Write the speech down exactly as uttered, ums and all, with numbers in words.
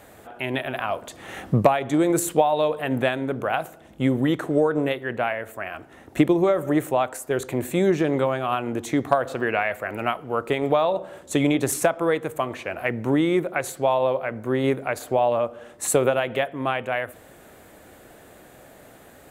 in and out. By doing the swallow and then the breath, you re-coordinate your diaphragm. People who have reflux, there's confusion going on in the two parts of your diaphragm. They're not working well, so you need to separate the function. I breathe, I swallow, I breathe, I swallow, so that I get my diaphragm